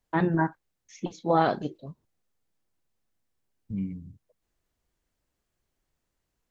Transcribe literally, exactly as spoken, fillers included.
anak siswa gitu. Hmm.